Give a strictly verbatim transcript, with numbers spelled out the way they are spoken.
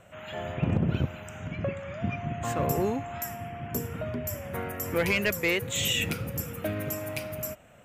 So we're here in the beach.